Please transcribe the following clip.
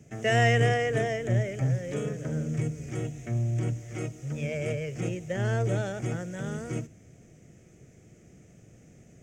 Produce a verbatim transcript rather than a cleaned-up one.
Не видала она